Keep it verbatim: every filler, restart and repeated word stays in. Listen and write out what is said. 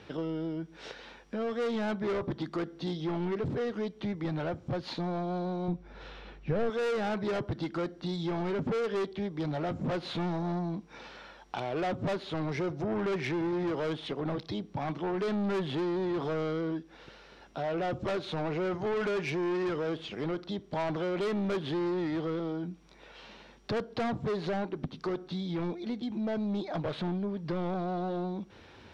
J'aurais un beau petit cotillon, et le ferais-tu bien à la façon? J'aurais un bien petit cotillon, et le ferais-tu bien à la façon? À la façon, je vous le jure, sur nos petits prendront les mesures. À la façon, je vous le jure, sur une outil prendre les mesures. Tout en faisant de petits cotillons, il est dit, mamie, embrassons-nous donc.